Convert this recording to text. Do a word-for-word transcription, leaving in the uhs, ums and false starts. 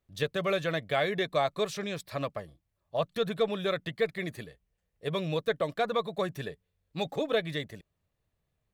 ଯେତେବେଳେ ଜଣେ ଗାଇଡ୍ ଏକ ଆକର୍ଷଣୀୟ ସ୍ଥାନ ପାଇଁ ଅତ୍ୟଧିକ ମୂଲ୍ୟର ଟିକେଟ୍ କିଣିଥିଲେ ଏବଂ ମୋତେ ଟଙ୍କା ଦେବାକୁ କହିଥିଲେ, ମୁଁ ଖୁବ୍ ରାଗିଯାଇଥିଲି।